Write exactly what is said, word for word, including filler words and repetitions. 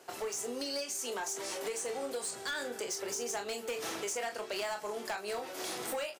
pues milésimas de segundos antes precisamente de ser atropellada por un camión, fue